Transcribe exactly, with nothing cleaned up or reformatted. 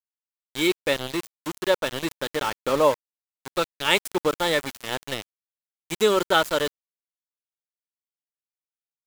एक पॅनलिस्ट दुसऱ्या पॅनलिस्टाचेर आड्डलो, तुका कांयच खबर ना ह्या विशयांतलें, कितें अर्थ आसा रे